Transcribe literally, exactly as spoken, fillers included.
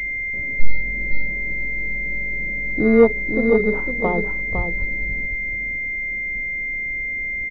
Нет, ты будешь спать, спать.